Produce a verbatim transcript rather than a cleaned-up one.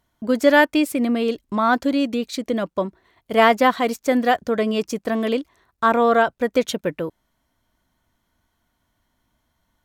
ഗുജറാത്തി സിനിമയിൽ മാധുരി ദീക്ഷിത്തിനൊപ്പം രാജാ ഹരിശ്ചന്ദ്ര തുടങ്ങിയ ചിത്രങ്ങളിൽ അറോറ പ്രത്യക്ഷപ്പെട്ടു.